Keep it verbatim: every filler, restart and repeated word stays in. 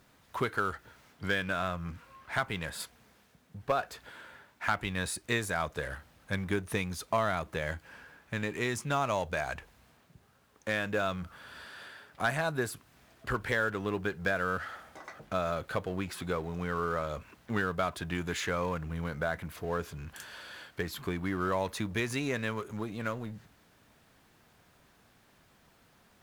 quicker than um, happiness. But happiness is out there, and good things are out there, and it is not all bad. And um, I had this prepared a little bit better uh, a couple weeks ago when we were uh, we were about to do the show, and we went back and forth, and basically we were all too busy, and it, we, you know we